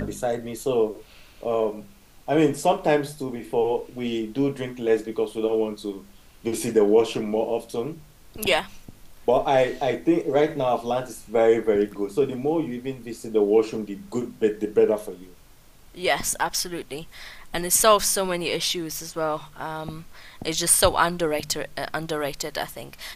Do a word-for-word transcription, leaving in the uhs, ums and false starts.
beside me. So, um, I mean, sometimes too, before we do drink less because we don't want to visit the washroom more often. Yeah. But I, I think right now I've learned it's very, very good. So the more you even visit the washroom, the good, the better for you. Yes, absolutely. And it solves so many issues as well. Um, it's just so underrated, uh, underrated, I think.